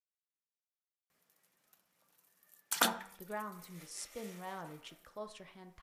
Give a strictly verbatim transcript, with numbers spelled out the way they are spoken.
The ground seemed to spin round, and she closed her hand